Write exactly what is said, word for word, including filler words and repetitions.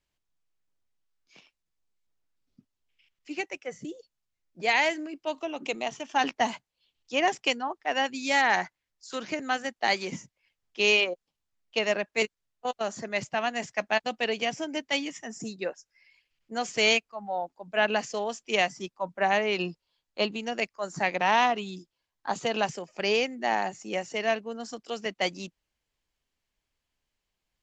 Fíjate que sí, ya es muy poco lo que me hace falta. Quieras que no, cada día surgen más detalles que, que de repente oh, se me estaban escapando, pero ya son detalles sencillos. No sé, como comprar las hostias y comprar el, el vino de consagrar y hacer las ofrendas y hacer algunos otros detallitos.